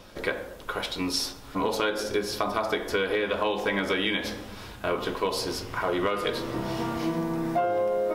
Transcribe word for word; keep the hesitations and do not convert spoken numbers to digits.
Get questions. Also, it's, it's fantastic to hear the whole thing as a unit, uh, which of course is how he wrote it.